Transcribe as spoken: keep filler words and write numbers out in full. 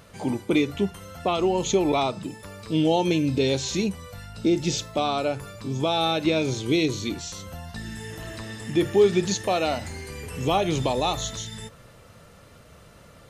veículo preto parou ao seu lado. Um homem desce e dispara várias vezes. Depois de disparar vários balaços,